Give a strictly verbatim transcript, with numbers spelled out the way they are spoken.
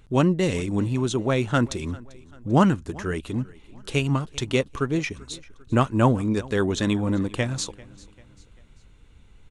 One day when he was away hunting, one of the Draken came up to get provisions, not knowing that there was anyone in the castle.